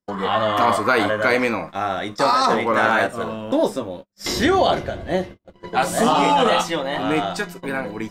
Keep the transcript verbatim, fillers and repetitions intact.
あそうだいいっかいめのああ一番最初に言ったやつ。そもそも塩あるからね。あそうだ塩ね。めっちゃつなんか俺